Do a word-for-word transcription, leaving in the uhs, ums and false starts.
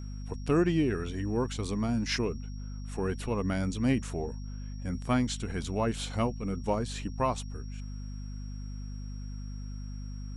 For thirty years he works as a man should, for it's what a man's made for, and thanks to his wife's help and advice he prospers.